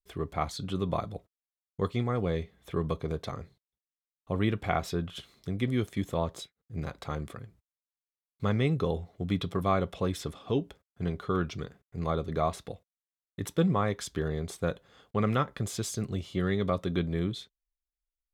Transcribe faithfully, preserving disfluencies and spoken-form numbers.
through a passage of the Bible, working my way through a book at a time. I'll read a passage and give you a few thoughts in that time frame. My main goal will be to provide a place of hope and encouragement in light of the gospel. It's been my experience that when I'm not consistently hearing about the good news,